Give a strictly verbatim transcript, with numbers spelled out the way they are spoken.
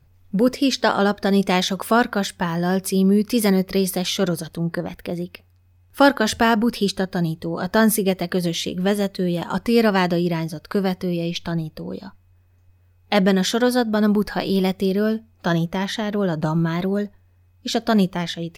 Buddhista alaptanítások Farkas Pállal című tizenöt részes sorozatunk következik. Farkas Pál buddhista tanító, a Tanszigete közösség vezetője, a Théraváda irányzat követője és tanítója. Ebben a sorozatban a Buddha életéről, tanításáról, a Dhammáról és a tanításait